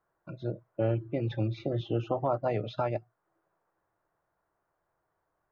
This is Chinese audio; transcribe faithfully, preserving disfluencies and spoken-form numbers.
而变成现实说话带有沙哑